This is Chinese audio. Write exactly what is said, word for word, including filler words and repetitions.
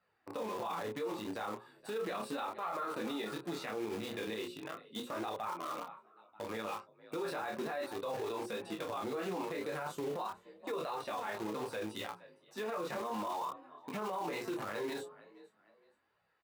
动的话也不用紧张，这就表示啊，爸妈肯定也是不想努力的类型啊，遗传到爸妈啦。哦，没有啦。如果小孩不太主动活动身体的话，没关系，我们可以跟他说话，诱导小孩活动身体啊。之后我想到猫啊，你看猫每次躺在那边